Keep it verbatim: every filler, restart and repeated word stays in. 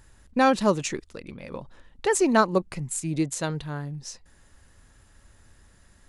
Now tell the truth, Lady Mabel. Does he not look conceited sometimes?